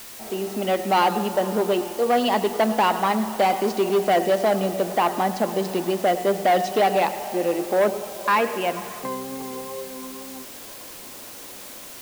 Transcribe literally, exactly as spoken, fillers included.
तीस मिनट बाद ही बंद हो गई। तो वहीं अधिकतम तापमान तैंतीस डिग्री सेल्सियस और न्यूनतम तापमान छब्बीस डिग्री सेल्सियस दर्ज किया गया। Bureau report I P N.